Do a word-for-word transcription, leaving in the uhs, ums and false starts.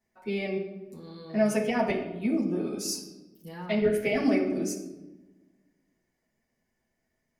And and I was like, "Yeah, but you lose, and your family lose."